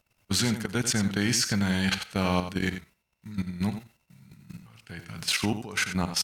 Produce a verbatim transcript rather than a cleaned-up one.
Es zinu, ka decembrī izskanēja tādi, nu, var teikt, tādas šūpošanās